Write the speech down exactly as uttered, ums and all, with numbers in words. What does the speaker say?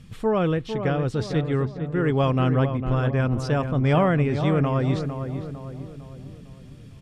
Before I let you go, as I said, you're a very well-known rugby player down in Southland. The irony is you and I used